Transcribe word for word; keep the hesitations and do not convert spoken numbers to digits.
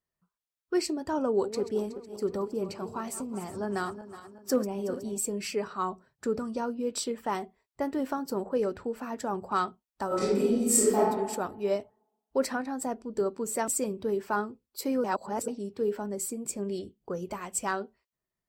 为什么到了我这边就都变成花心男了呢？纵然有异性示好，主动邀约吃饭，但对方总会有突发状况，导致第一次饭局爽约。我常常在不得不相信对方，却又在怀疑对方的心情里鬼打墙。